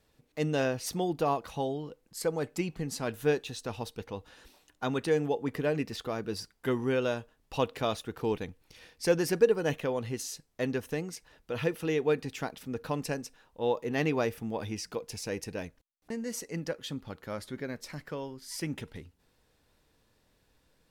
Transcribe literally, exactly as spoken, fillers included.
in the small dark hole somewhere deep inside Virchester Hospital, and we're doing what we could only describe as guerrilla podcast recording. So there's a bit of an echo on his end of things, but hopefully it won't detract from the content or in any way from what he's got to say today. In this induction podcast, we're going to tackle syncope.